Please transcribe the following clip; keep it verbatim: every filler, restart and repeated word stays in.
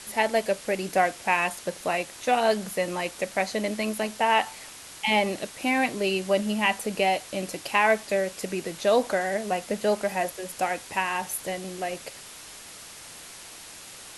He's had like a pretty dark past with like drugs and like depression and things like that. And apparently, when he had to get into character to be the Joker, like the Joker has this dark past and like